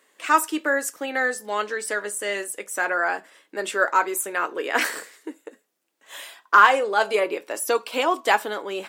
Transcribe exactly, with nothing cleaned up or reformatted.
housekeepers, cleaners, laundry services, et cetera. And then sure, obviously not Leah. I love the idea of this. So Kale definitely